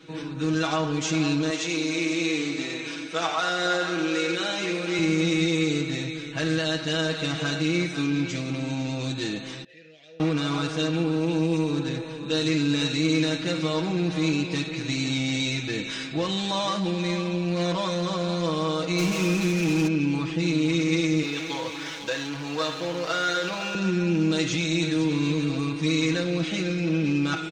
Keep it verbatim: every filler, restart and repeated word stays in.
ذو العرش المجيد فعال لما يريد هل أتاك حديث الجنود فرعون وثمود بل الذين كفروا في تكذيب والله من ورائهم محيط بل هو قرآن مجيد في لوح محفوظ